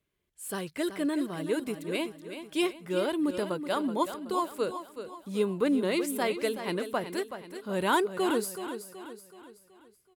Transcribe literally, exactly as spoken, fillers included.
Cycle کٕنن والیو دِتۍ مےٚ کینٛہہ غٲر متوقع مفت تحفہٕ یم بہٕ نٔوۍ سایکل ہینہٕ پتہٕ حٲران کوٚرس۔